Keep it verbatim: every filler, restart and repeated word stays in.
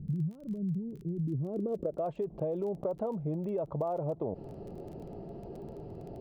બિહાર બંધુ એ બિહારમાં પ્રકાશિત થયેલું પ્રથમ હિન્દી અખબાર હતું.